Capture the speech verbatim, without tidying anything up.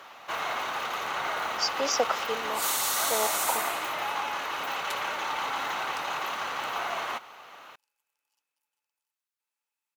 список фильмов окко.